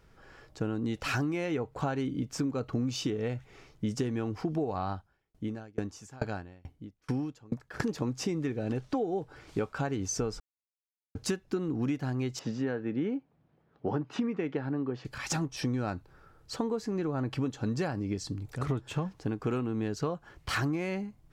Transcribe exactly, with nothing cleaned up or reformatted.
저는 이 당의 역할이 있음과 동시에 이재명 후보와 이낙연 지사 간에 이 두 큰 정치인들 간에 또 역할이 있어서 어쨌든 우리 당의 지지자들이 원팀이 되게 하는 것이 가장 중요한 선거 승리로 가는 기본 전제 아니겠습니까? 그렇죠. 저는 그런 의미에서 당의